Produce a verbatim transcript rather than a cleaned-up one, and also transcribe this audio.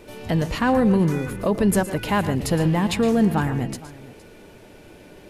and the power moonroof opens up the cabin to the natural environment.